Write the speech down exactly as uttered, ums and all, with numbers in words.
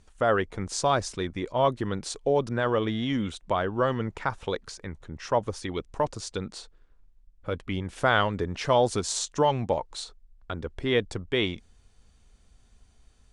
very concisely the arguments ordinarily used by Roman Catholics in controversy with Protestants, had been found in Charles's strongbox, and appeared to be